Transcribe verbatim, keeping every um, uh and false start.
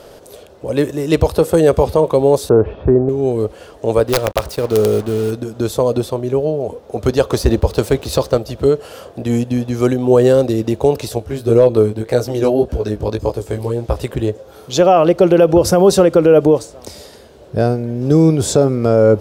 Bon, les, les, les portefeuilles importants commencent chez nous, euh, on va dire, à partir de, de, de, de cent à deux cent mille euros. On peut dire que c'est des portefeuilles qui sortent un petit peu du, du, du volume moyen des, des comptes qui sont plus de l'ordre de, de quinze mille euros pour des, pour des portefeuilles moyens particuliers. Gérard, l'école de la bourse, un mot sur l'école de la bourse. Bien, nous, nous sommes euh,